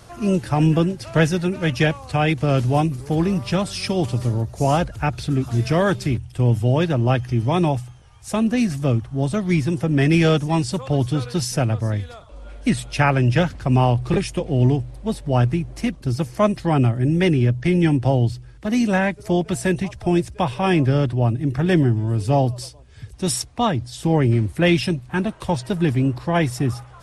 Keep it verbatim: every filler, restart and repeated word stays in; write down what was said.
Incumbent President Recep Tayyip Erdogan falling just short of the required absolute majority to avoid a likely runoff, Sunday's vote was a reason for many Erdogan supporters to celebrate. His challenger, Kemal Kılıçdaroğlu, was widely tipped as a front-runner in many opinion polls, but he lagged four percentage points behind Erdogan in preliminary results, despite soaring inflation and a cost-of-living crisis.